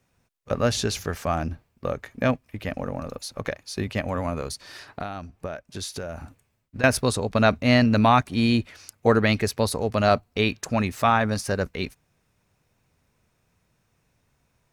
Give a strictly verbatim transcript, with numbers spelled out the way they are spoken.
But let's just for fun look. Nope, you can't order one of those. Okay, so you can't order one of those. Um, but just uh, that's supposed to open up, and the Mach-E order bank is supposed to open up eight twenty-five instead of eight